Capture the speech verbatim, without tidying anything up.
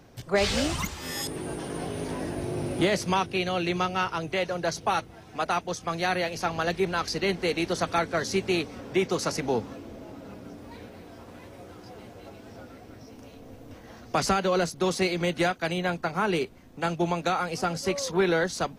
Greggy? Yes, Maki, no, lima nga ang dead on the spot matapos mangyari ang isang malagim na aksidente dito sa Carcar City, dito sa Cebu. Pasado alas dose trenta kaninang tanghali nang bumangga ang isang six-wheeler sa